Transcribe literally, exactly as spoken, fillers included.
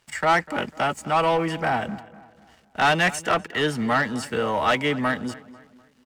track, but that's not always bad. Uh, next up is Martinsville. I gave Martins